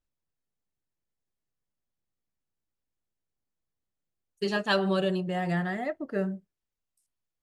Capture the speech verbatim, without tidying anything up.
Você já estava morando em B H na época?